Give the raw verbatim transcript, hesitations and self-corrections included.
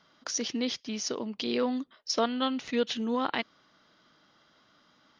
sich nicht diese Umgehung, sondern führte nur ein